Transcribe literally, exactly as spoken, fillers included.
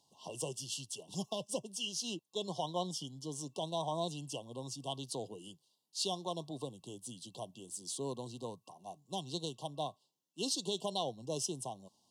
还在继续讲，还在继续跟黄光芹，就是刚刚黄光芹讲的东西，他去做回应。相关的部分你可以自己去看电视，所有东西都有档案，那你就可以看到，也许可以看到我们在现场